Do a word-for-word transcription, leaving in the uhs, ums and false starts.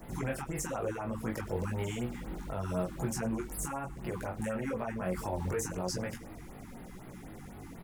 คุณนะครับที่สละเวลามาคุยกับผมวันนี้คุณชันวุฒิทราบเกี่ยวกับแนวนโยบายใหม่ของบริษัทเราใช่ไหม